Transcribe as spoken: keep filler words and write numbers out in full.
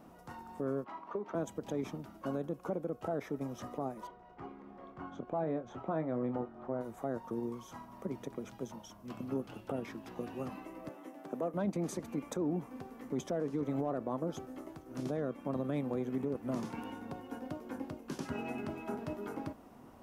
for crew transportation, and they did quite a bit of parachuting and supplies. Supply, uh, supplying a remote fire crew is pretty ticklish business. You can do it with parachutes quite well. About nineteen sixty-two, we started using water bombers, and they are one of the main ways we do it now.